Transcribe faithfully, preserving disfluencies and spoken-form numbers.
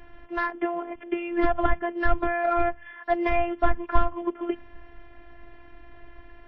Not doing it, do you have like a number or a name so I can call who, please?